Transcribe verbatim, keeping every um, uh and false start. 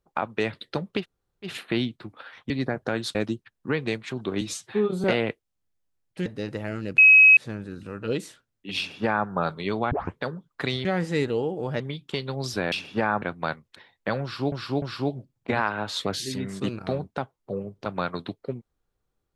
aberto, tão per- perfeito e de detalhes é de Redemption dois. Usa É Dead Redemption dois. já, mano, eu acho até um crime Já zerou o Red quem não zera. Já, mano, é um jogo, jogo, jogaço assim, Isso de não. ponta a ponta, mano, do